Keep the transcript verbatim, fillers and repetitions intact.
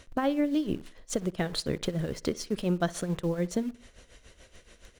"By your leave," said the counsellor to the hostess, who came bustling towards him.